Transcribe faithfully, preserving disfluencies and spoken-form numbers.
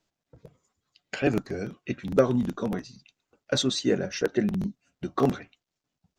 Crèvecœur est une baronnie de Cambrésis associée à la châtellenie de Cambrai.